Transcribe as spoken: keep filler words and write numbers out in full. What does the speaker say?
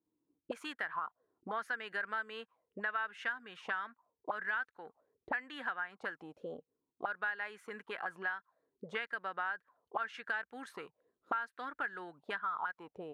اسی طرح موسم گرما میں نواب شاہ میں شام اور رات کو ٹھنڈی ہوائیں چلتی تھیں اور بالائی سندھ کے اضلاع جیکب آباد اور شکارپور سے خاص طور پر لوگ یہاں آتے تھے۔